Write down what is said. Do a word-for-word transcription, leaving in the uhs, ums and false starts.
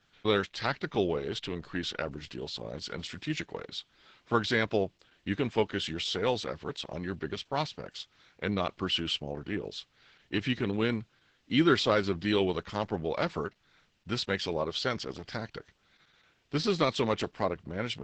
There's tactical ways to increase average deal size and strategic ways. For example, you can focus your sales efforts on your biggest prospects and not pursue smaller deals. If you can win either size of deal with a comparable effort, this makes a lot of sense as a tactic. This is not so much a product management